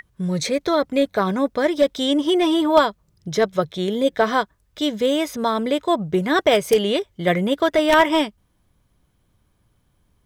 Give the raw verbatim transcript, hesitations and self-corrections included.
मुझे तो अपने कानों पर यकीन ही नहीं हुआ जब वकील ने कहा कि वे इस मामले को बिना पैसे लिए लड़ने को तैयार हैं।